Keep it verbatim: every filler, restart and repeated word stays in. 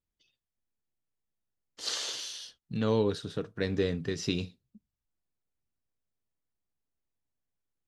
No, eso es sorprendente, sí.